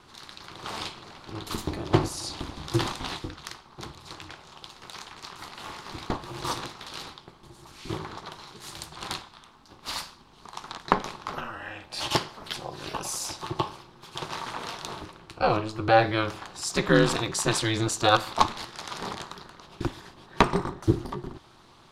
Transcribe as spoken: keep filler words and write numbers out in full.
Ganz Oh, here's the bag of stickers and accessories and stuff.